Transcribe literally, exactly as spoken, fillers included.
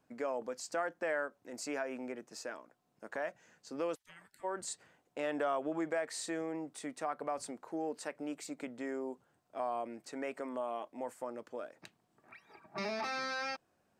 go. But start there and see how you can get it to sound. Okay? So those power chords, and uh, we'll be back soon to talk about some cool techniques you could do um, to make them uh, more fun to play.